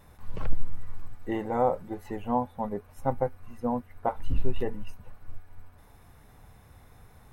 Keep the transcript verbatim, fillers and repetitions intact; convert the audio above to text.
Et là, de ces gens sont les sympathisants du Parti socialiste.